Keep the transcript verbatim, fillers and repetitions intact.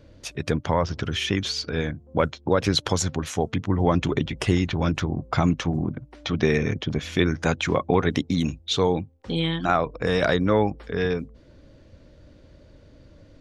it empowers, it reshapes uh, what what is possible for people who want to educate, who want to come to to the to the field that you are already in. So yeah. now uh, I know. Uh,